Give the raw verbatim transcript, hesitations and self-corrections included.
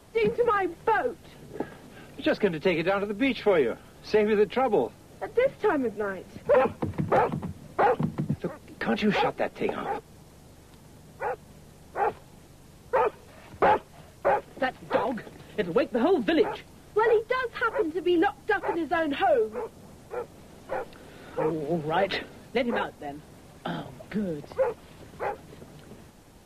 Into my boat. I'm just going to take it down to the beach for you. Save you the trouble. At this time of night. Look, can't you shut that thing up? That dog. It'll wake the whole village. Well, he does happen to be locked up in his own home. Oh, all right. Let him out, then. Oh, good.